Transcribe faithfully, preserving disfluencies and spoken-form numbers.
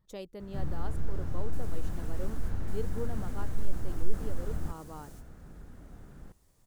சைதன்யா தாஸ் ஒரு பௌத்த வைஷ்ணவரும் நிர்குண மகாத்மியத்தை எழுதியவரும் ஆவார்.